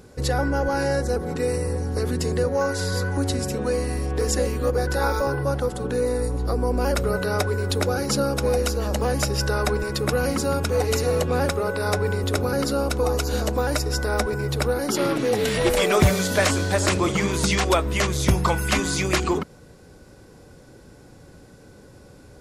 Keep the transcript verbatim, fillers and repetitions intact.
Jam my wires every day, everything they was, which is the way. They say you go better, but what of today? I'm on my brother, we need to wise up, eh? My sister, we need to rise up, eh? My brother, we need to wise up, oh. My sister, we need to rise up, eh? If you know use person, person go use you, abuse you, confuse you, he go